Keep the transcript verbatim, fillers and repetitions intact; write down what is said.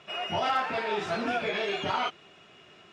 போராட்டங்களை சந்திக்க நேரிட்டால்